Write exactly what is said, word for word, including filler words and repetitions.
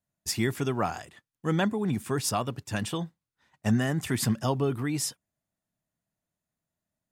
is here for the ride. Remember when you first saw the potential? And then through some elbow grease,